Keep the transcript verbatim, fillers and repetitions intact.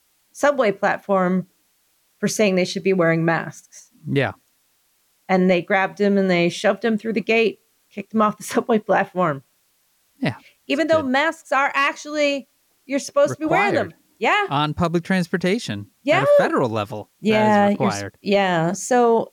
subway platform for saying they should be wearing masks. Yeah. And they grabbed him and they shoved him through the gate, kicked him off the subway platform. Yeah. Even though good. masks are actually, you're supposed required. to be wearing them. Yeah. On public transportation. Yeah. At a federal level. Yeah. That is required. Yeah. So